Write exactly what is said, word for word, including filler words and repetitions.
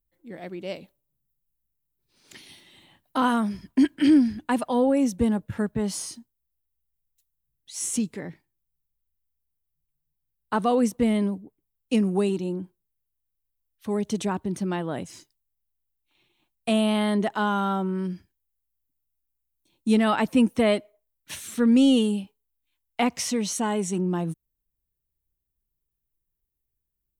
your everyday? Um, I've always been a purpose seeker. I've always been in waiting for it to drop into my life. And, um, you know, I think that for me, exercising my